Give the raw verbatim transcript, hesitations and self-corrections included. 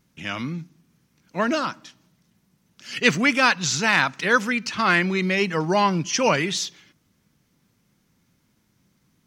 him or not. If we got zapped every time we made a wrong choice,